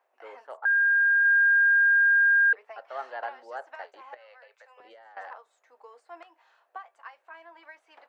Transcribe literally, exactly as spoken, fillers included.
tuh soal atau anggaran buat K I P K I P kuliah.